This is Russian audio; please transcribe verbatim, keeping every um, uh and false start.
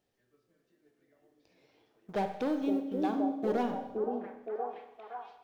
Готовим на ура!